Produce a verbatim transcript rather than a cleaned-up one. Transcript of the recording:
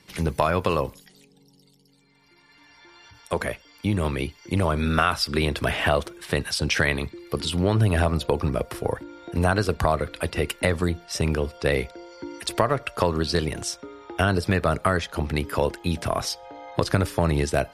in the bio below. Okay, you know me. You know I'm massively into my health, fitness and training, but there's one thing I haven't spoken about before, and that is a product I take every single day. It's a product called Resilience, and it's made by an Irish company called Ethos. What's kind of funny is that